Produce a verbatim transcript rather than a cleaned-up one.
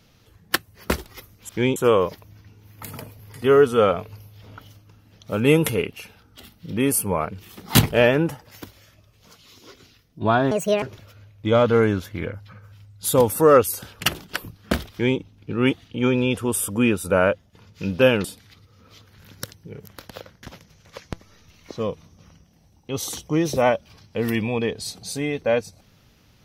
So there's a, a linkage, this one, and one is here, the other is here. So first, you you need to squeeze that, and then so you squeeze that and remove this. See, that's